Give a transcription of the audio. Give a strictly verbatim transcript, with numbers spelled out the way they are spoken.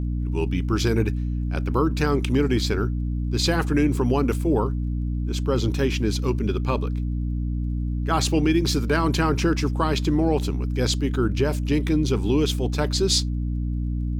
It will be presented at the Birdtown Community Center this afternoon from one to four. This presentation is open to the public. Gospel meetings at the Downtown Church of Christ in Morrilton with guest speaker Jeff Jenkins of Louisville, Texas.